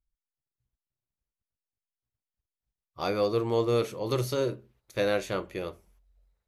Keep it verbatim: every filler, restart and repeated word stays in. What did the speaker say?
Abi olur mu olur. Olursa Fener şampiyon.